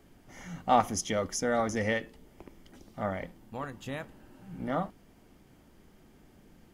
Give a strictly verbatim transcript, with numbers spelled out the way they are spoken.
Office jokes, they're always a hit. All right. Morning, champ. No.